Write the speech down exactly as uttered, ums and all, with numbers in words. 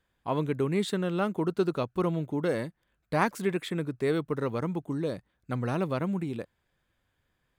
அவங்க டொனேஷன் எல்லாம் கொடுத்ததுக்கு அப்புறமும் கூட டேக்ஸ் டிடக்ஷனுக்கு தேவைப்படுற வரம்புக்குள்ள நம்மளால வர முடியல.